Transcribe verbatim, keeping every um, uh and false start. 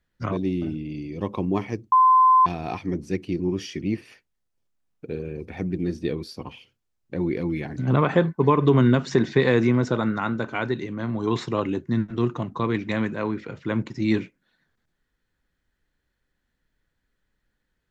بالنسبة اه لي رقم واحد آه، أحمد زكي، نور الشريف. آه، بحب الناس دي أوي الصراحة، أوي أوي يعني. انا بحب برضو من نفس الفئة دي، مثلا عندك عادل امام ويسرا، الاتنين دول كان قابل جامد قوي في افلام كتير.